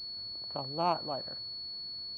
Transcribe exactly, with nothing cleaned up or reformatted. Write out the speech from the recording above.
It's a lot lighter.